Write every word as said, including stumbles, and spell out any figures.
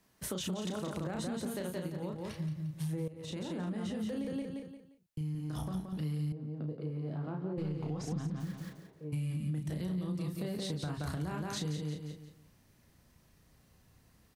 עשר שמות שכבר פגשנו את עשרת הדיברות, ושאלה למה יש הבדלים. נכון, הרב גרוסמן מתאר מאוד יפה שבהתחלה כש...